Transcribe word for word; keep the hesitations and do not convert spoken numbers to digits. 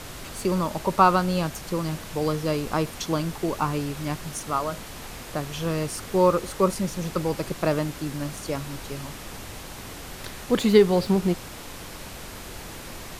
silno okopávaný a cítil nejakú bolesť aj, aj v členku, aj v nejakom svale. Takže skôr, skôr si myslím, že to bolo také preventívne stiahnutie ho. Určite by bol smutný,